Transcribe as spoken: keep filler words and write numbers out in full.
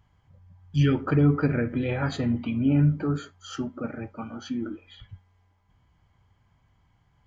Yo creo que refleja sentimientos súper reconocibles.